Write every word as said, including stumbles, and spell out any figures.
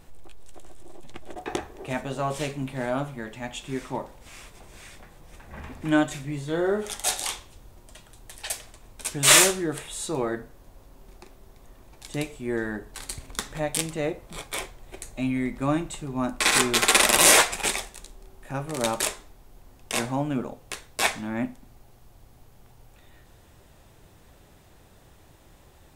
Cap is all taken care of. You're attached to your core. Now to preserve, preserve your sword, take your packing tape, and you're going to want to cover up your whole noodle. Alright?